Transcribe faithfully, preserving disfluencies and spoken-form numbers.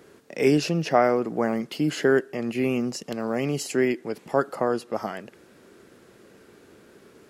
Asian child wearing tshirt and jeans in a rainy street with parked cars behind.